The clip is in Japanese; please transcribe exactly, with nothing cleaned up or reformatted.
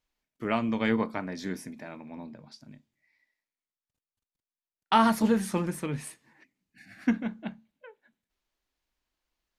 ブランドがよくわかんないジュースみたいなのも飲んでましたね。ああ、それです、それです、それです。